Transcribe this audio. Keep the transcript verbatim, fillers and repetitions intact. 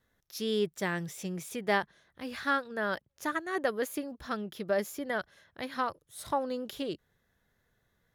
ꯆꯦ ꯆꯥꯡꯁꯤꯡꯁꯤꯗ ꯑꯩꯍꯥꯛꯅ ꯆꯥꯅꯗꯕꯁꯤꯡ ꯐꯪꯈꯤꯕ ꯑꯁꯤꯅ ꯑꯩꯍꯥꯛ ꯁꯥꯎꯅꯤꯡꯈꯤ ꯫